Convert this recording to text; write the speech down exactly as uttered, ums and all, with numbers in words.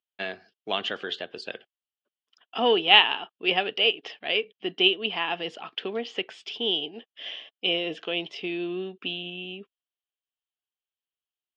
uh, launch our first episode? Oh, yeah. We have a date, right? The date we have is October sixteenth is going to be